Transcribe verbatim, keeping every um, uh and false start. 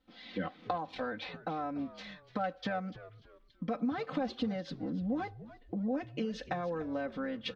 yeah. offered. Um, but um, but my question is, what what is our leverage